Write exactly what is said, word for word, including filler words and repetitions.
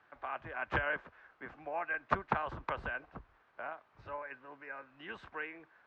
party a tariff with more than two thousand percent. Uh, so it will be a new spring